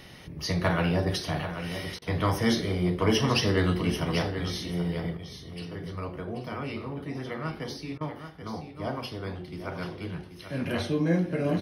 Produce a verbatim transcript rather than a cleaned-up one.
se encargaría de extraer. Entonces, eh, por eso no se debe de utilizar ya. Me lo preguntan, oye, ¿cómo utilizas drenajes? Sí, no, no, ya no se deben utilizar de rutina. En resumen, perdón,